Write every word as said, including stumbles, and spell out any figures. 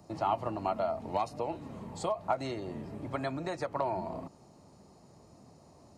Offer అన్నమాట వాస్తవం. So అది ఇప్పుడు నేను ముందే చెప్పడం